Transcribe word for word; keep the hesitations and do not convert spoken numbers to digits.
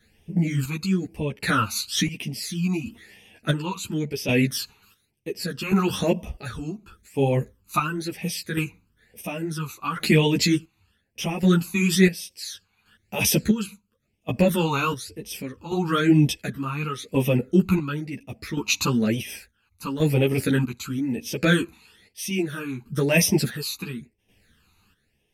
new video podcast so you can see me and lots more besides. It's a general hub, I hope, for fans of history, fans of archaeology, travel enthusiasts. I suppose, above all else, it's for all-round admirers of an open-minded approach to life, to love and everything in between. It's about seeing how the lessons of history